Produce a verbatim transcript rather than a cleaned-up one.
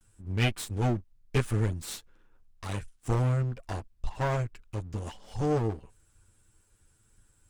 makes no difference. I formed a part of the whole.